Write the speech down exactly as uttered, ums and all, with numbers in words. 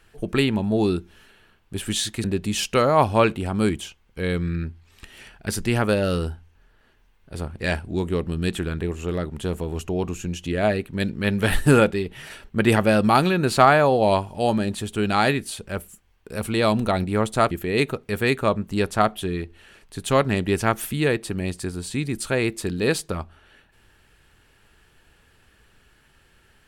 problemer mod, hvis vi skal sige de større hold, de har mødt. Øhm, altså det har været, altså ja, uafgjort mod Midtjylland, det kan du selv argumentere for, hvor store du synes, de er, ikke? Men, men hvad hedder det? Men det har været manglende sejre over, over Manchester United af, af flere omgange. De har også tabt i F A-cupen, de har tabt til, til Tottenham, de har tabt fire et til Manchester City, tre et til Leicester.